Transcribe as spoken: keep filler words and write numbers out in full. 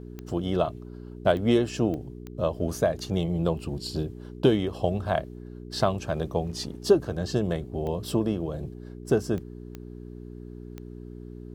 赴伊朗来约束呃胡塞青年运动组织对于红海商船的攻击，这可能是美国苏利文这次